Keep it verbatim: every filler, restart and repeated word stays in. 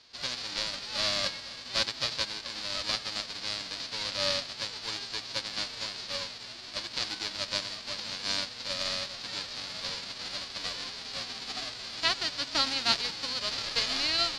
Todd just told me about your cool little spin move.